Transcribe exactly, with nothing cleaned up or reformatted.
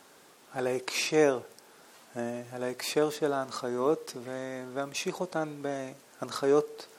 על ההקשר, על ההקשר של ההנחיות, והמשיך אותן בהנחיות